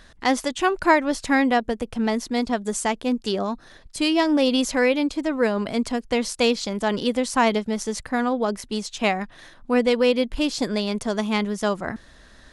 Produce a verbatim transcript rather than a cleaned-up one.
As the trump card was turned up at the commencement of the second deal, two young ladies hurried into the room and took their stations on either side of Missus Colonel Wugsby's chair, where they waited patiently until the hand was over.